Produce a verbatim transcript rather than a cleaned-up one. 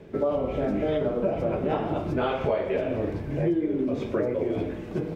Bottle of champagne. Not quite yet. A sprinkle.